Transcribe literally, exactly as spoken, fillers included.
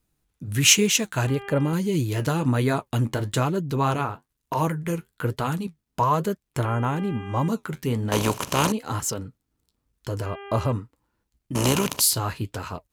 विशेषकार्यक्रमाय यदा मया अन्तर्जालद्वारा आर्डर् कृतानि पादत्राणानि मम कृते न युक्तानि आसन् तदा अहं निरुत्साहितः।